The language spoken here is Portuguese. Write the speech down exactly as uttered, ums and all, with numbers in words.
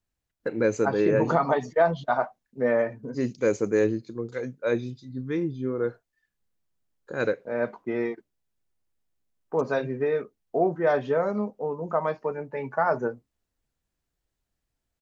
Nessa Acho daí que a nunca gente, mais viajar, né? gente- nessa daí a gente nunca, a gente divergiu, né? Cara, É, porque, pô, você vai viver ou viajando ou nunca mais podendo ter em casa?